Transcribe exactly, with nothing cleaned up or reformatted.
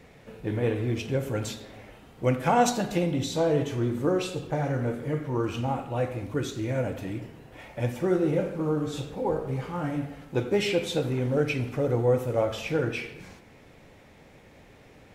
It made a huge difference. When Constantine decided to reverse the pattern of emperors not liking Christianity and threw the emperor's support behind the bishops of the emerging Proto-Orthodox Church,